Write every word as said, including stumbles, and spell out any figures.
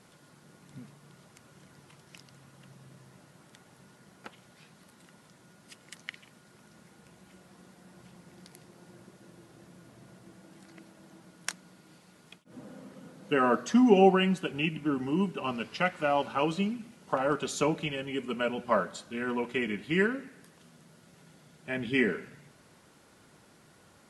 There are two O-rings that need to be removed on the check valve housing prior to soaking any of the metal parts. They are located here and here.